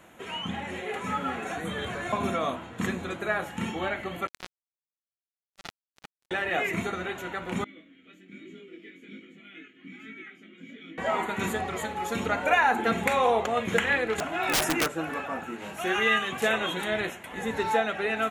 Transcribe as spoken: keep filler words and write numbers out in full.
Uno, centro atrás, jugará con el área, sector derecho del campo. Buscando el centro, centro, centro, atrás, tapó Montenegro. Se viene el Chano, señores. Hiciste el Chano, pedía no.